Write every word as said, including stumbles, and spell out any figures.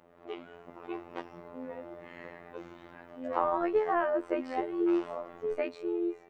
Oh yeah, say cheese. Say cheese.